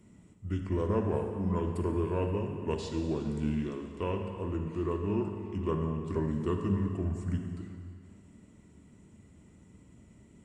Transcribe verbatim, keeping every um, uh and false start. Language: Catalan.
Declarava una altra vegada la seva lleialtat a l'emperador i la neutralitat en el conflicte.